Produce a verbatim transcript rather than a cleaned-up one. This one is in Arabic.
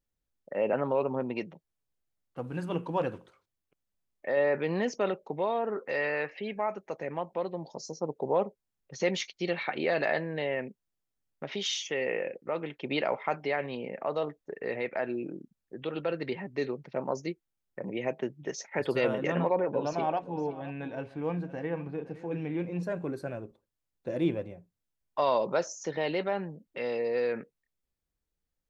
آه، لان الموضوع ده مهم جدا. طب بالنسبه للكبار يا دكتور؟ آه، بالنسبه للكبار، آه، في بعض التطعيمات برضو مخصصه للكبار، بس هي مش كتير الحقيقه، لان مفيش آه، راجل كبير او حد يعني ادلت هيبقى ال- الدور البرد بيهدده، انت فاهم قصدي؟ يعني بيهدد صحته بس جامد، اللي يعني الموضوع انا بيبقى اللي انا بسيط. اعرفه ان الانفلونزا تقريبا بتقتل فوق المليون انسان كل سنه يا دكتور، تقريبا يعني. اه بس غالبا آه،